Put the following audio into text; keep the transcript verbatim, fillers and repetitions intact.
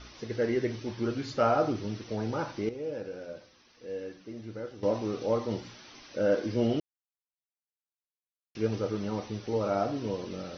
Secretaria da Agricultura do Estado, junto com a Emater, é, tem diversos órgãos, órgãos é, juntos. Tivemos a reunião aqui em Colorado, no, na,